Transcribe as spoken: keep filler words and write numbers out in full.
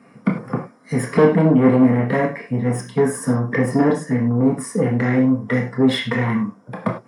Escaping during an attack, he rescues some prisoners and meets a dying Deathwish Dran.